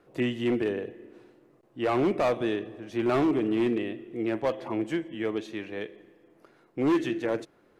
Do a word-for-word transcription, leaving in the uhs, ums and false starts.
대인배 양답의 리랑의 년에 내버 창주 여버시래 무지자